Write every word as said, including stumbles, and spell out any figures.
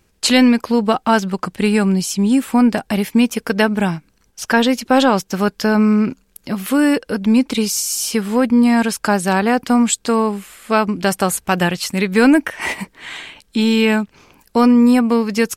членами клуба «Азбука приемной семьи» фонда «Арифметика добра». Скажите, пожалуйста, вот эм, вы, Дмитрий, сегодня рассказали о том, что вам достался подарочный ребенок, и он не был в детском